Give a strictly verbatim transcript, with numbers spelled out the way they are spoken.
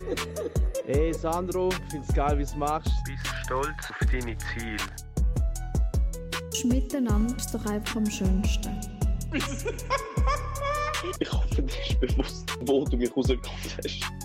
Hey Sandro, ich find's geil, wie du es machst. Bist stolz auf deine Ziele. Miteinander ist doch einfach am schönsten. Ich hoffe, dir ist bewusst, wo du mich rausgekommen hast.